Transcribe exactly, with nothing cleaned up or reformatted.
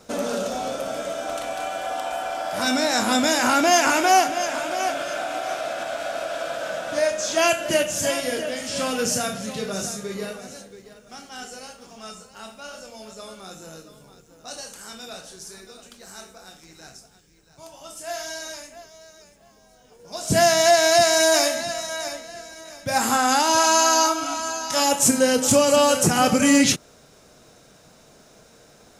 همه همه همه همه بجدد سید این شال سبزی که بستی بگم. من معذرت میخوام از اول از امام زمان معذرت میخوام، بعد از همه بچه سیدا، چون که حرف عقیله است. بابا حسین حسین به هم قتل تو را تبریک.